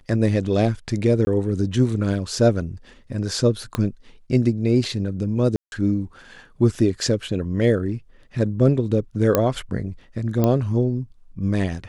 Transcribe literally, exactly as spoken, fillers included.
and they had laughed together over the juvenile seven and the subsequent indignation of the mothers who, with the exception of Mary, had bundled up their offspring and gone home mad.